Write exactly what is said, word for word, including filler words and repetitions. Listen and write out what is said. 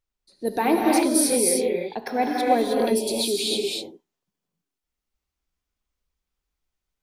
The bank was considered a creditworthy institution.